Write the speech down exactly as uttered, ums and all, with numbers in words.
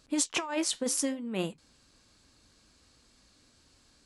His choice was soon made.